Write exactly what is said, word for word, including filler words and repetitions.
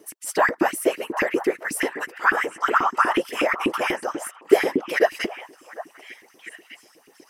Start by saving thirty-three percent with Prime on all body care and candles. Then get a fit.